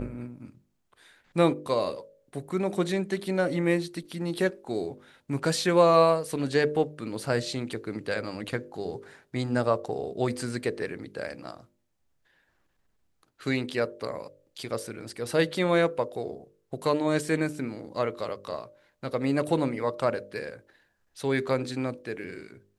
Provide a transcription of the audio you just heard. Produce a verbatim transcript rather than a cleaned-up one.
うん。なんか僕の個人的なイメージ的に結構昔はその J-ジェイポップ の最新曲みたいなの結構みんながこう追い続けてるみたいな雰囲気あった気がするんですけど、最近はやっぱこう他の エスエヌエス もあるからかなんかみんな好み分かれてそういう感じになってる